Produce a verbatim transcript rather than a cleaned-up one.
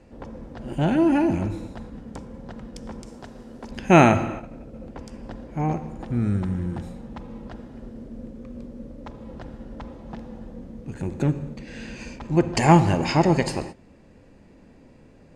Uh-huh. Huh. Uh, hmm. Look, I'm going to go down there. How do I get to the